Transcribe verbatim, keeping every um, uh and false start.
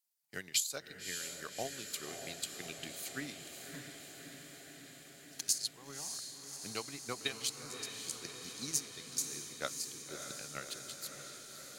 You're in your second hearing, you're only through, it means you're going to do three. This is where we are. And nobody nobody understands this. It's the, the easy thing to say is we got to do good and our attention.